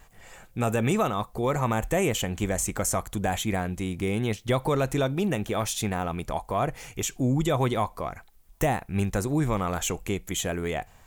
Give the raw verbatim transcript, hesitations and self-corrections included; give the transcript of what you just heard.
Na de mi van akkor, ha már teljesen kiveszik a szaktudás iránti igény, és gyakorlatilag mindenki azt csinál, amit akar, és úgy, ahogy akar? Te, mint az újvonalasok képviselője,